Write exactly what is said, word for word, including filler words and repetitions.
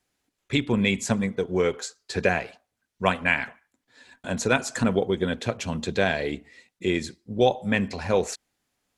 people need something that works today, right now. And so that's kind of what we're going to touch on today, is what mental health